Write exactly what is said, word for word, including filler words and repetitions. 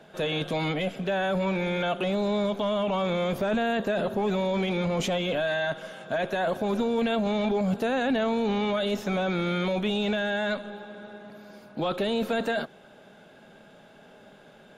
آتيتم إحداهن قنطارا فلا تأخذوا منه شيئا أتأخذونه بهتانا وإثما مبينا وكيف تأخذون